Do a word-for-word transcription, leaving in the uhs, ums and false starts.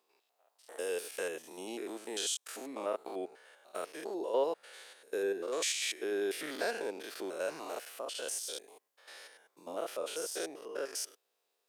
niż tłumaku, a było dość filmem tytułem Martwa przestrzeń. Martwa przestrzeń to jest